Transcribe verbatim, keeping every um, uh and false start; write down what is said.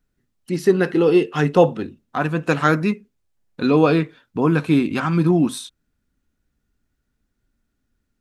في سنك اللي هو ايه هيطبل، عارف انت الحاجات دي، اللي هو ايه بقول لك ايه يا عم دوس.